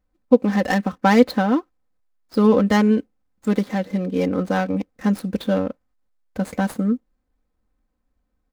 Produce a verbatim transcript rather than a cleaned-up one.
gucken halt einfach weiter. So, und dann würde ich halt hingehen und sagen, kannst du bitte das lassen?